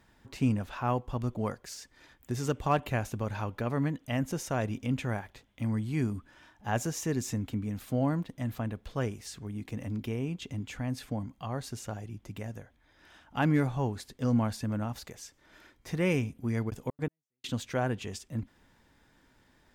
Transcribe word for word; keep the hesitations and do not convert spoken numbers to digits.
Routine of How Public Works. This is a podcast about how government and society interact and where you, as a citizen, can be informed and find a place where you can engage and transform our society together. I'm your host, Ilmar Simonovskis. Today, we are with organizational strategist and